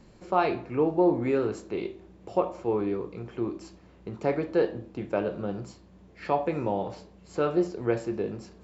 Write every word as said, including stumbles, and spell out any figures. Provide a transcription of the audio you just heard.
diversified global real estate portfolio includes integrated developments shopping malls serviced residence